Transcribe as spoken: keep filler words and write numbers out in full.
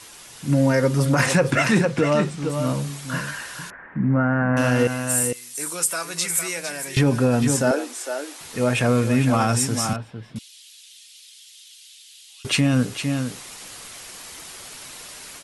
Não era dos mais habilidosos, não. Mas eu gostava de ver a galera jogando, jogando sabe? sabe? Eu achava eu bem achava massa, bem assim. massa assim. Tinha, tinha